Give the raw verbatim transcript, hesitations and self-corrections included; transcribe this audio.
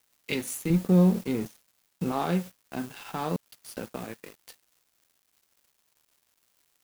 Its sequel is Life and How to Survive It.